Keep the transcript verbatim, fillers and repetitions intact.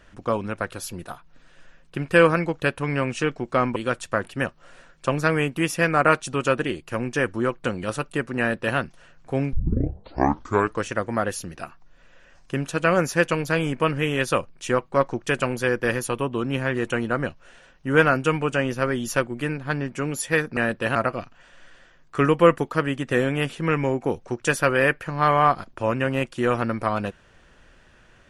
부가 오늘 밝혔습니다. 김태우 한국 대통령실 국가안보위 이같이 밝히며 정상회의 뒤 세 나라 지도자들이 경제, 무역 등 여섯 개 분야에 대한 공 발표할 것이라고 말했습니다. 김 차장은 새 정상이 이번 회의에서 지역과 국제 정세에 대해서도 논의할 예정이라며 유엔 안전보장이사회 이사국인 한일 중 세 분야에 대한 나라가 글로벌 북한위기 대응에 힘을 모으고 국제사회의 평화와 번영에 기여하는 방안에